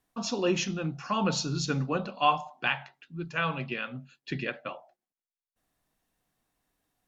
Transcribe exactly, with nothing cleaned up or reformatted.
consolation and promises and went off back to the town again to get help.